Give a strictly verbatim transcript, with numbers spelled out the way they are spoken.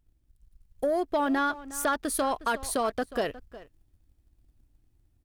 ओह् पौना सत्त सौ अट्ठ सौ तक्कर